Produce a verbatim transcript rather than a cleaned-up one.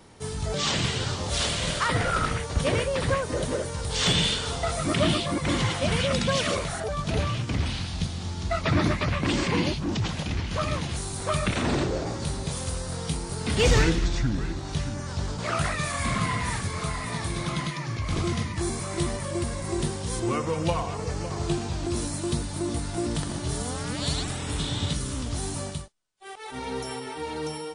エレリーソースエレリーソースギブLevel up